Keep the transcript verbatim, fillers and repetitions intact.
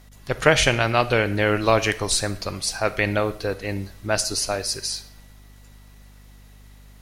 Depression and other neurological symptoms have been noted in mastocytosis.